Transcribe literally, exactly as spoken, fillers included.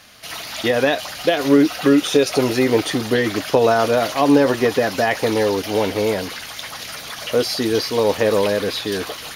Yeah, that, that root, root system's even too big to pull out. I'll never get that back in there with one hand. Let's see this little head of lettuce here.